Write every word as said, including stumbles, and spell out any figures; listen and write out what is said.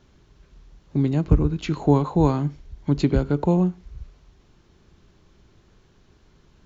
у меня порода чихуахуа у тебя какого